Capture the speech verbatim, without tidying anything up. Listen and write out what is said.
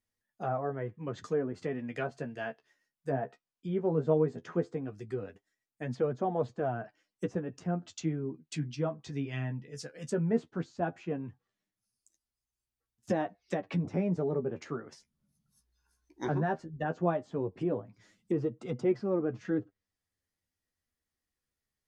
uh, or may most clearly stated in Augustine, that that evil is always a twisting of the good, and so it's almost uh, it's an attempt to to jump to the end. It's a, it's a misperception that that contains a little bit of truth, mm-hmm. and that's that's why it's so appealing. Is it it takes a little bit of truth.